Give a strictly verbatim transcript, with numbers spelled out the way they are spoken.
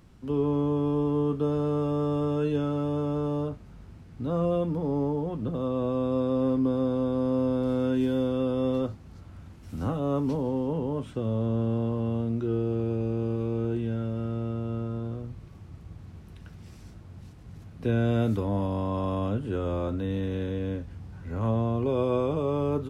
Buddhaya Namo Dhammaya Namo Sanghaya Ten Don Jane Rala